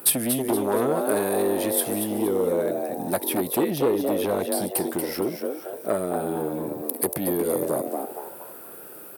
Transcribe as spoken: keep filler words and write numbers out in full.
suivi de moins, euh, j'ai suivi euh, l'actualité, j'ai déjà acquis quelques jeux, euh, et puis euh, voilà.